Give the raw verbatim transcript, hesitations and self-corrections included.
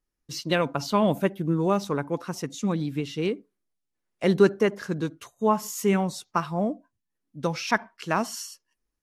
Je signale en passant, en fait, une loi sur la contraception et l'I V G. Elle doit être de trois séances par an dans chaque classe.